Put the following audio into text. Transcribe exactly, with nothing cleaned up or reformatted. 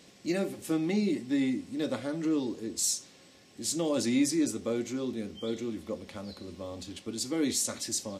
You know, for me, the you know the hand drill, it's it's not as easy as the bow drill. You know, the bow drill, you've got mechanical advantage, but it's a very satisfying